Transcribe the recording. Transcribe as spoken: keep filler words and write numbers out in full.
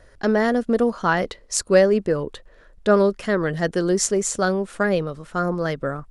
A man of middle height, squarely built, Donald Cameron had the loosely slung frame of a farm labourer.